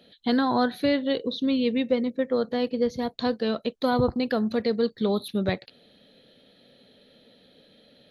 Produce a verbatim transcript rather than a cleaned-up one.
है ना। और फिर उसमें ये भी बेनिफिट होता है कि जैसे आप थक गए हो, एक तो आप अपने कंफर्टेबल क्लोथ्स में बैठ